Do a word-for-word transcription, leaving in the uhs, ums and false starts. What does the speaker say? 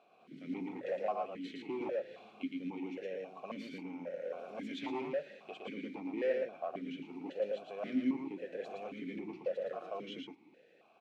llamada disciplina y como ustedes conocen necesaria. Espero que también a quienes les gusta este año, que de tres años que viene, pues, trabajamos eso.